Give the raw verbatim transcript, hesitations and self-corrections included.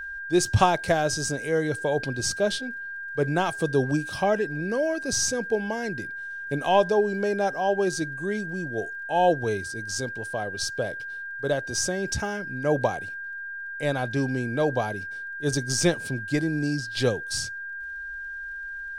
This podcast is an area for open discussion, but not for the weak-hearted nor the simple-minded. And although we may not always agree, we will always exemplify respect. But at the same time, nobody, and I do mean nobody, is exempt from getting these jokes.